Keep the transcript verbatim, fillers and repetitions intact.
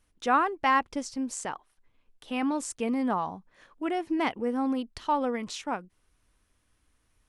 John Baptist himself, camel skin and all, would have met with only tolerant shrug.